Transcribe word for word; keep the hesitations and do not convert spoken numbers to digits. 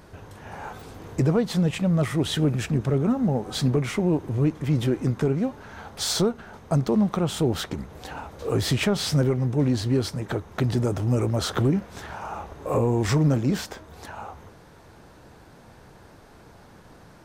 И давайте начнем нашу сегодняшнюю программу с небольшого видеоинтервью с Антоном Красовским. Сейчас, наверное, более известный как кандидат в мэры Москвы, журналист.